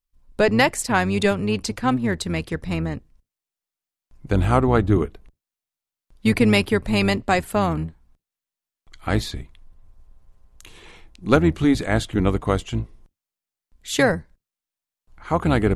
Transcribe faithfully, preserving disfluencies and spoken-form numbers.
But next time you don't need to come here to make your payment. Then how do I do it? You can make your payment by phone. I see. Let me please ask you another question. Sure. How can I get a